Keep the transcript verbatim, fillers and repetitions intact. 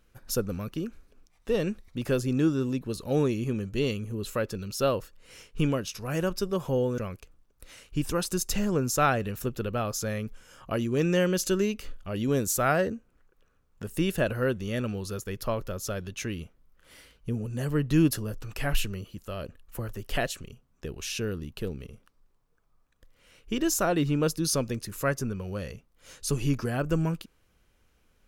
said the monkey. Then, because he knew the leak was only a human being who was frightened himself, he marched right up to the hole in the trunk. He thrust his tail inside and flipped it about, saying, "Are you in there, Mister Leak? Are you inside?" The thief had heard the animals as they talked outside the tree. "It will never do to let them capture me," he thought, "for if they catch me, they will surely kill me." He decided he must do something to frighten them away, so he grabbed the monkey